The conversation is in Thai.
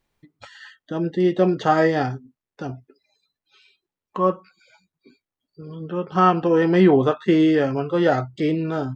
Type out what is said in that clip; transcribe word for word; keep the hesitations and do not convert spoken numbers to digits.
จำที่จำชัยอ่ะแต่ก็มันก็ห้ามตัวเองไม่อยู่สักทีอ่ะมันก็อยากกินน่ะ